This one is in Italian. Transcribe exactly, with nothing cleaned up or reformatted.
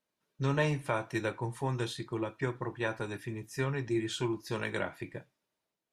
Non è infatti da confondersi con la più appropriata definizione di risoluzione grafica.